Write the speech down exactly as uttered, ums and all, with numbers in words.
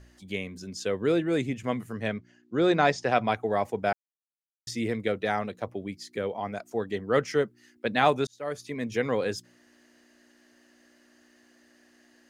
games. And so really, really huge moment from him. Really nice to have Michael Ralph back. See him go down a couple weeks ago on that four game road trip. But now the Stars team in general is